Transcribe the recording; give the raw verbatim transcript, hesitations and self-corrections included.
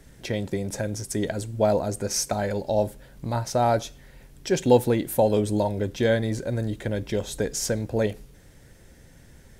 change the intensity as well as the style of massage. Just lovely for those longer journeys, and then you can adjust it simply.